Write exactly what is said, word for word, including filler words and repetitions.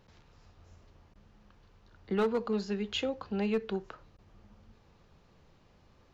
лева грузовичок на ютуб